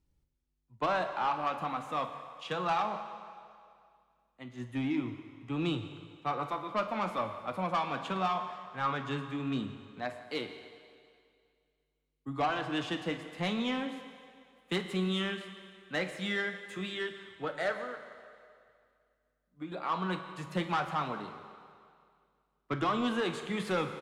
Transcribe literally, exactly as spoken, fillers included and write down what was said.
But I'll tell myself, chill out and just do you. Do me. That's what I tell myself. I tell myself I'm going to chill out and I'm going to just do me. That's it. Regardless if this shit takes ten years, fifteen years, next year, two years, whatever, I'm going to just take my time with it. But don't use the excuse of,